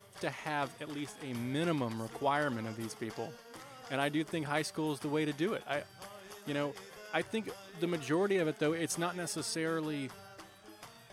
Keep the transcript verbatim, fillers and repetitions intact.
to have at least a minimum requirement of these people. And I do think high school is the way to do it. I, you know, I think the majority of it, though, it's not necessarily